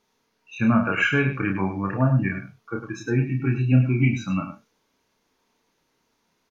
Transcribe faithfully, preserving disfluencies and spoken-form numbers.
Сенатор Шель прибыл в Ирландию как представитель президента Вильсона.